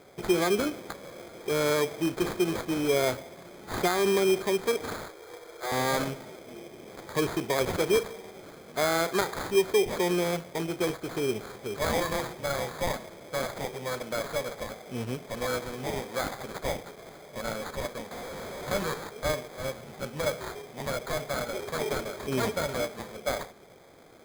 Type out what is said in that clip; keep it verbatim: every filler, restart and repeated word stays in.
to London, where we just finished the uh, Saruman conference, um, hosted by Soviet. Uh, Max, your thoughts on uh, on the dose decisions, please? Well, we're not about Scott. First talking about about Soviet Scott. Mm-hmm. And there's a more rats to the Scott. You know, Scott. Hundreds of, of the mercs, you know, compounders, compounders, compounders is the best.